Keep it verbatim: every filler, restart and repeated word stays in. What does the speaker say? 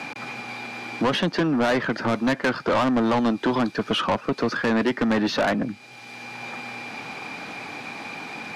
Washington weigert hardnekkig de arme landen toegang te verschaffen tot generieke medicijnen.